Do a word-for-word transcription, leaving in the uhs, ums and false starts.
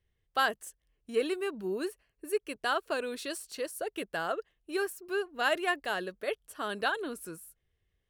پژھ ییٚلہ مےٚ بوٗز ز کتاب فروشس چھےٚ سۄ کتاب یۄس بہٕ واریاہ کالہٕ پیٹھٕ ژھانٛڈان اوسُس۔